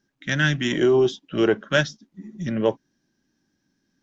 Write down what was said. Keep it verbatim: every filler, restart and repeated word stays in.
Can I be used to request invocation?